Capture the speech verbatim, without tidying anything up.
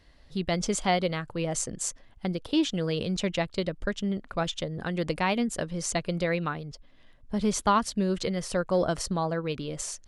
He bent his head in acquiescence, and occasionally interjected a pertinent question under the guidance of his secondary mind, but his thoughts moved in a circle of smaller radius.